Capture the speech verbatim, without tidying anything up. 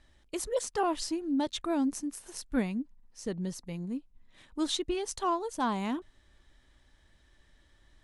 "Is Miss Darcy much grown since the spring?" said Miss Bingley. "Will she be as tall as I am?"